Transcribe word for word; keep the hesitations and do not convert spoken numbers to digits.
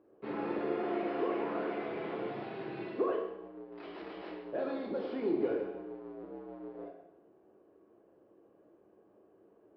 Heavy machine gun.